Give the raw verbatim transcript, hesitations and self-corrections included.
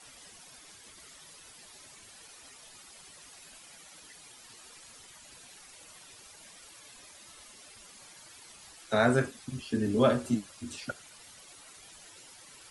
انا عايزك تخش دلوقتي تشوف